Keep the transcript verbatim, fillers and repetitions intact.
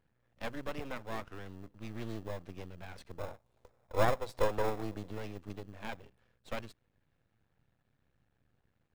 Everybody in that locker room, we really loved the game of basketball. A lot of us don't know what we'd be doing if we didn't have it. So I just